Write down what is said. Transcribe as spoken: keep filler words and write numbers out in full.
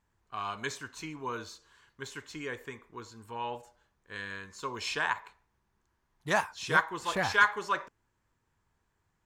Uh, Mister T was Mister T, I think, was involved, and so was Shaq. Yeah, Shaq was like Shaq, Shaq was like